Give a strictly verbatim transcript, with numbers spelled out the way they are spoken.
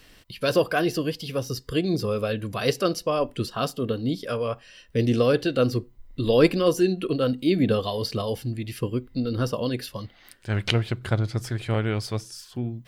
Ich weiß auch gar nicht so richtig, was es bringen soll, weil du weißt dann zwar, ob du es hast oder nicht, aber wenn die Leute dann so Leugner sind und dann eh wieder rauslaufen wie die Verrückten, dann hast du auch nichts von. Ja, ich glaube, ich habe gerade tatsächlich heute erst was zu